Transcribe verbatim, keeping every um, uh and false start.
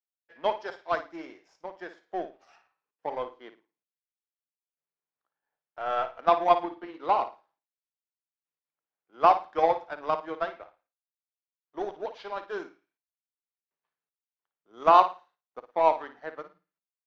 not just ideas, not just thoughts, follow him. Uh, another one would be love. Love God and love your neighbour. Lord, what shall I do? Love the Father in heaven